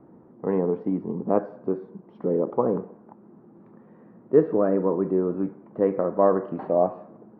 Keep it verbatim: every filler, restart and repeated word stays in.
or any other seasoning, but that's just straight up plain. This way, what we do is we take our barbecue sauce,